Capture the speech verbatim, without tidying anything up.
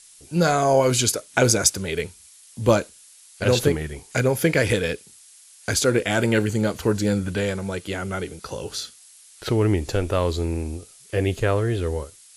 No, I was just, I was estimating, but I don't estimating. think, I don't think I hit it. I started adding everything up towards the end of the day and I'm like, yeah, I'm not even close. So what do you mean? ten thousand any calories or what?